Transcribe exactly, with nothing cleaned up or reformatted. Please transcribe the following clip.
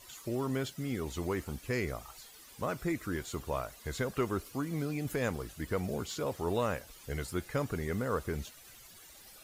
Four missed meals away from chaos. My Patriot Supply has helped over three million families become more self-reliant and is the company Americans